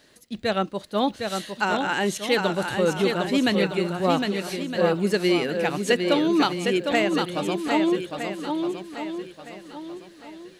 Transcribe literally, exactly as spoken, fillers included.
Hyper important, hyper important à, à inscrire dans votre à biographie, Manuel Guédois. Euh, vous avez quarante-sept ans, marié, père de trois enfants.